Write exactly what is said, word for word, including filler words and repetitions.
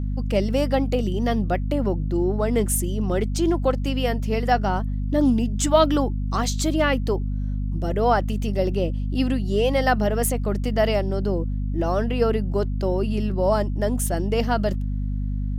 ಕೆಲ್ವೇ ಗಂಟೆಲಿ ನನ್ ಬಟ್ಟೆ ಒಗ್ದು, ಒಣಗ್ಸಿ, ಮಡ್ಚಿನೂ ಕೊಡ್ತೀವಿ ಅಂತ್ ಹೇಳ್ದಾಗ ನಂಗ್ ನಿಜ್ವಾಗ್ಲೂ ಆಶ್ಚರ್ಯ ಆಯ್ತು. ಬರೋ ಅತಿಥಿಗಳ್ಗೆ ಇವ್ರು ಏನೆಲ್ಲ ಭರವಸೆ ಕೊಡ್ತಿದಾರೆ ಅನ್ನೋದು ಲಾಂಡ್ರಿಯೋರಿಗ್ ಗೊತ್ತೋ ಇಲ್ವೋ ಅಂತ ನಂಗ್ ಸಂದೇಹ ಬರ್ತಿದೆ.